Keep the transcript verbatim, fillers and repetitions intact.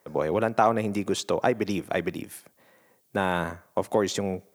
buhay. Walang tao na hindi gusto, I believe, I believe, na of course yung